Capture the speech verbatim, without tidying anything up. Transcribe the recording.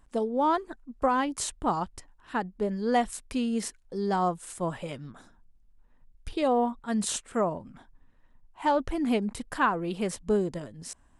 The one bright spot had been Lefty's love for him, pure and strong, helping him to carry his burdens.